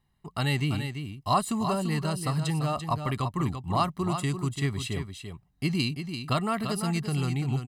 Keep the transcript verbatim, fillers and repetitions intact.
అనేది ఆసువుగా లేదా సహజంగా అప్పటికప్పుడు మార్పులు చేకూర్చే విషయం. ఇది కర్ణాటక సంగీతంలోని